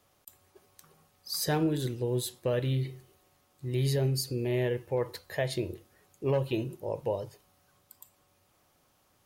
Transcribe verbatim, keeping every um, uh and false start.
Samuel Low's body lesions may report catching, locking, or both.